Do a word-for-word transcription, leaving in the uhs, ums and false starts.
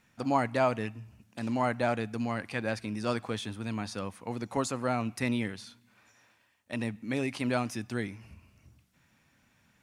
The more I doubted, and the more I doubted, the more I kept asking these other questions within myself over the course of around ten years. And it mainly came down to three.